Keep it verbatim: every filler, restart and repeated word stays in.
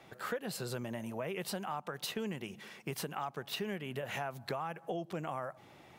criticism in any way. It's an opportunity. It's an opportunity to have God open our